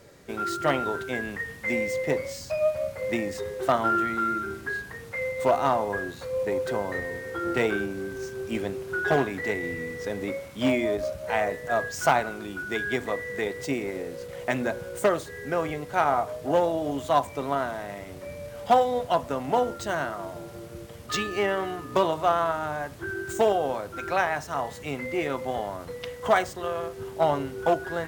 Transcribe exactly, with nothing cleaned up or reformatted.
being strangled in these pits, these foundries. For hours they toil, days, even holy days, and the years add up. Silently they give up their tears, and the first million car rolls off the line. Home of the Motown, G M Boulevard, Ford, the Glass House in Dearborn, Chrysler on Oakland